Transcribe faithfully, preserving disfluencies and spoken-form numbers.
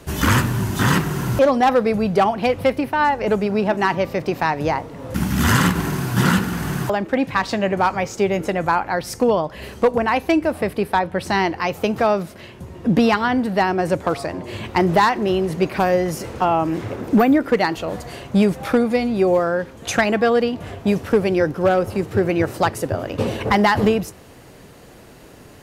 It'll never be we don't hit fifty-five, it'll be we have not hit fifty-five yet. Well, I'm pretty passionate about my students and about our school, but when I think of fifty-five percent, I think of beyond them as a person. And that means because um, when you're credentialed, you've proven your trainability, you've proven your growth, you've proven your flexibility. And that leaves